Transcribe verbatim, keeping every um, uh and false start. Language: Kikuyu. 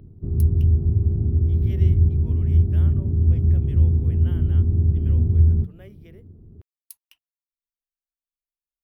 igĩrĩ igũrũ rĩa ithano maita mĩrongo ĩnana nĩ mĩrongo ĩtatũ na igĩrĩ.